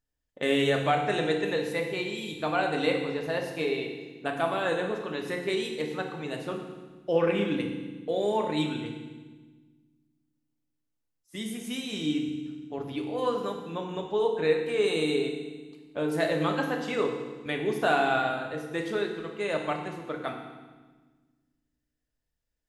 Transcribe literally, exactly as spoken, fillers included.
Eh, y aparte le meten el C G I y cámara de lejos. Ya sabes que la cámara de lejos con el C G I es una combinación horrible. Horrible. Sí, sí, sí. Por Dios, no, no, no puedo creer que. O sea, el manga está chido. Me gusta. Es, de hecho, creo que aparte es súper